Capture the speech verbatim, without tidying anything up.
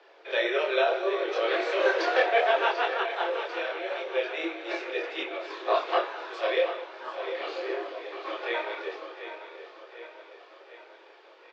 treinta y dos largo de chorizo y perdí mis intestinos. ¿Lo sabía?